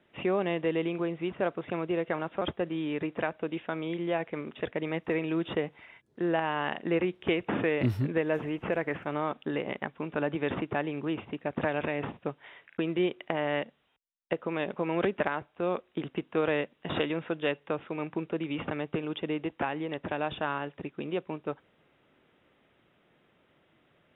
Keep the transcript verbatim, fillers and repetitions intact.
delle lingue in Svizzera possiamo dire che è una sorta di ritratto di famiglia che cerca di mettere in luce la, le ricchezze uh-huh. della Svizzera, che sono le, appunto la diversità linguistica tra il resto. Quindi eh, è come, come un ritratto, il pittore sceglie un soggetto, assume un punto di vista, mette in luce dei dettagli e ne tralascia altri, quindi appunto